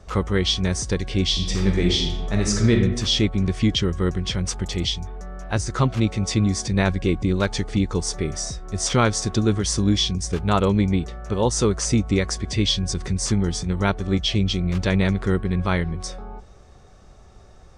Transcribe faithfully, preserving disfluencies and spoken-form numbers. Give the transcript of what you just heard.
Corporation S dedication to innovation, and its commitment to shaping the future of urban transportation. As the company continues to navigate the electric vehicle space, it strives to deliver solutions that not only meet, but also exceed the expectations of consumers in a rapidly changing and dynamic urban environment.